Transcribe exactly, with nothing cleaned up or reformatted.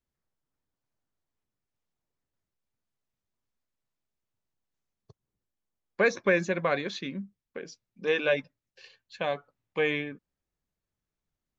Pues pueden ser varios, sí. Pues de la, o sea, puede,